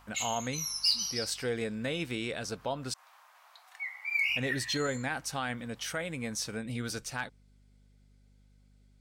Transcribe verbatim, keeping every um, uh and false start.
an army, the Australian Navy, as a bomb destroyer. And it was during that time, in a training incident, he was attacked